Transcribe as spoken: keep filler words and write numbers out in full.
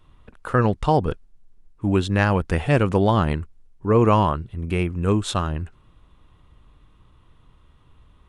Colonel Talbot, who was now at the head of the line, rode on and gave no sign.